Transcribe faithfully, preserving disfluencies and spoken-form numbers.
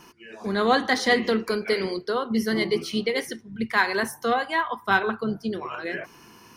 Una volta scelto il contenuto, bisogna decidere se pubblicare la storia o farla continuare.